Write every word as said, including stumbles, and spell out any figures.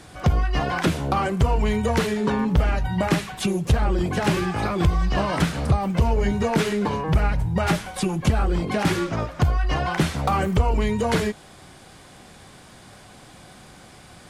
I'm going, going back, back to Cali, Cali, Cali. Uh, I'm going, going back, back to Cali, Cali. I'm going, going.